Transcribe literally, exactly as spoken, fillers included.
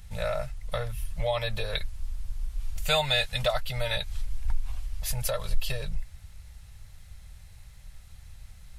Uh, I've wanted to film it and document it since I was a kid.